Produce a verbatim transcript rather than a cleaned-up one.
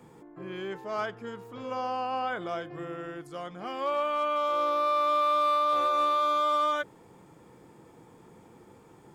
If I could fly like birds on high.